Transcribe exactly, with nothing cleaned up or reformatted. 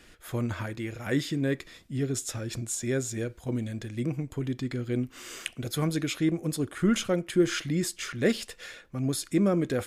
von Heidi Reicheneck, ihres Zeichens sehr, sehr prominente Linken-Politikerin. Und dazu haben sie geschrieben, unsere Kühlschranktür schließt schlecht. Man muss immer mit der